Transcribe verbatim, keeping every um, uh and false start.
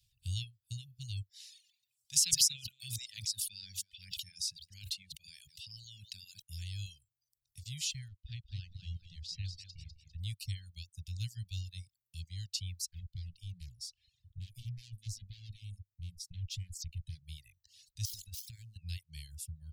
Hello, hello, hello. This episode of the Exit five podcast is brought to you by Apollo dot io. If you share a pipeline link with your sales team, then you care about the deliverability of your team's outbound emails. No email visibility means no chance to get that meeting. This is the silent nightmare for marketers.